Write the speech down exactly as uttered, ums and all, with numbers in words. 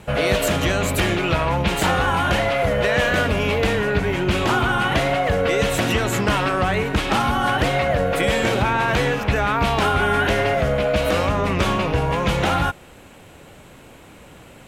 It's just too long down here below. It's just not right to hide his daughter from the one.